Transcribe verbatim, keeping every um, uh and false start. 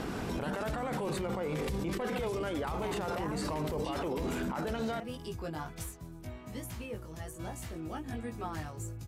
రకరకాల కోర్సులపై ఇప్పటికే ఉన్న యాభై శాతం డిస్కౌంట్తో పాటు అదనంగా equinox. This vehicle has less than one hundred miles.